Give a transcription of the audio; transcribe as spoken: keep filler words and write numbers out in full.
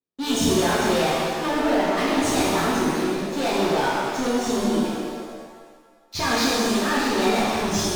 一起了解中瑞韩立宪党组织建立的中心意义。上世纪二十年代初期，